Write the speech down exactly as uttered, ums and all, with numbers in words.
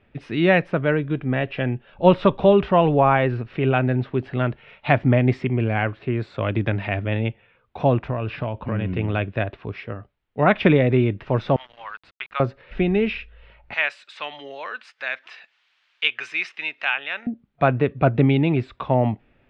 It's, yeah, it's a very good match, and also cultural-wise, Finland and Switzerland have many similarities, so I didn't have any cultural shock or mm. anything like that for sure. Or actually I did for some words, because Finnish has some words that exist in Italian, but the, but the meaning is completely